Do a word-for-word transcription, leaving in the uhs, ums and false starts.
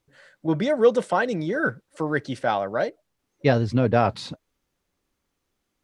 will be a real defining year for Rickie Fowler, right? Yeah, there's no doubt.